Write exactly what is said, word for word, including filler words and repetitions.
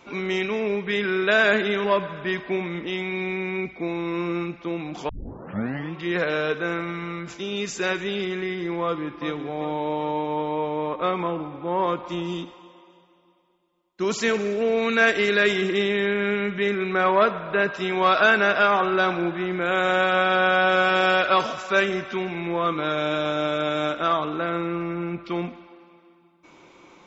آمنوا بالله ربكم إن كنتم خرجتم جهادا في سبيلي وابتغاء مرضاتي تسرون إليهم بالمودة وأنا أعلم بما أخفيتم وما أعلنتم